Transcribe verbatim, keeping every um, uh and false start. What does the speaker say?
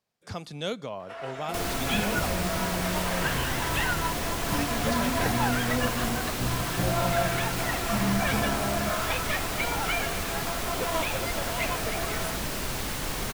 come to know God, or rather to be known by God.